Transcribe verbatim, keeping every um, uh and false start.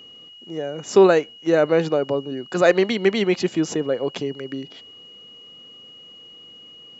Yeah, so like yeah, marriage is not important to you cause like maybe maybe it makes you feel safe like okay maybe